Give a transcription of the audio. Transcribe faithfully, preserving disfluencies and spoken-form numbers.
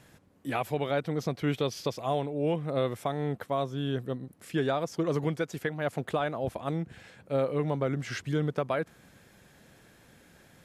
Ja, Vorbereitung ist natürlich das, das A und O. Äh, wir fangen quasi, wir haben vier Jahresrhythmus, also grundsätzlich fängt man ja von klein auf an, äh, irgendwann bei Olympischen Spielen mit dabei.